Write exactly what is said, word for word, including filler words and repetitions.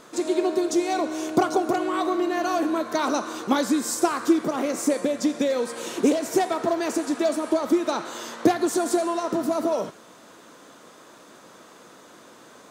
aqui que não tem dinheiro para comprar uma água mineral, irmã Carla, mas está aqui para receber de Deus, e receba a promessa de Deus na tua vida. Pega o seu celular, por favor.